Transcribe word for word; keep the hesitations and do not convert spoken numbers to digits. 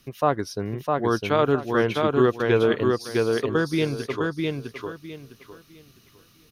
and Ferguson, Ferguson were childhood friends who grew up together in suburban Detroit.